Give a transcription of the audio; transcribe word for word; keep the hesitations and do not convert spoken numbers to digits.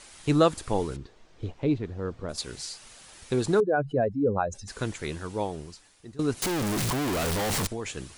He loved Poland. He hated her oppressors. There was no doubt he idealized his country and her wrongs, until the theme grew out of all proportion.